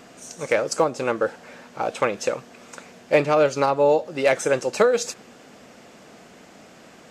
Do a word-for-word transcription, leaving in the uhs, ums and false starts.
Okay, let's go on to number uh, twenty-two. In Tyler's novel, The Accidental Tourist,